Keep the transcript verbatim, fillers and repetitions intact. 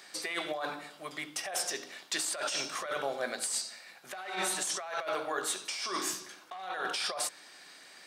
Day one would be tested to such incredible limits. Values described by the words truth, honor, trust,